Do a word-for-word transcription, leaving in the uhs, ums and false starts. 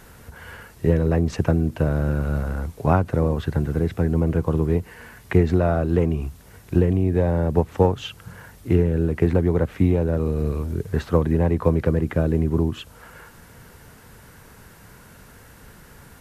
l'any setanta-quatre o setanta-tres, perquè no me'n recordo bé, que és la Lenny, Lenny de Bob Fosse, el, que és la biografia de l'extraordinari còmic americà Lenny Bruce.